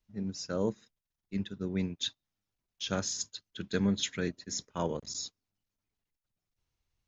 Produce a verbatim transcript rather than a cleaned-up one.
himself into the wind just to demonstrate his powers.